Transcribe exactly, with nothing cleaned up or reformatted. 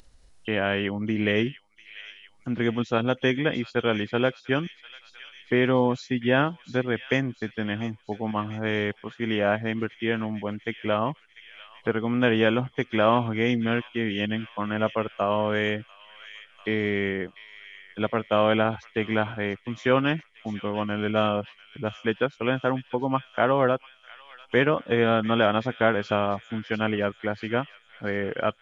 que hay un delay entre que pulsas la tecla y se realiza la acción, pero si ya de repente tenés un poco más de posibilidades de invertir en un buen teclado, te recomendaría los teclados gamer que vienen con el apartado de eh, el apartado de las teclas de funciones junto con el de las, de las flechas. Suelen estar un poco más caros, ¿verdad? Pero eh, no le van a sacar esa funcionalidad clásica de